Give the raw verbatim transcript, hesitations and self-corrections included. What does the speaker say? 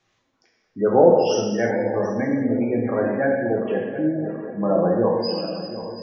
Llavors, en llac dorment m'havia ratllat l'adjectiu meravellós.